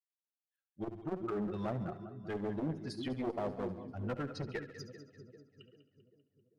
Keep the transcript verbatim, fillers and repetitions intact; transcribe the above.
With Booger in the lineup, they released the studio album "Another Ticket".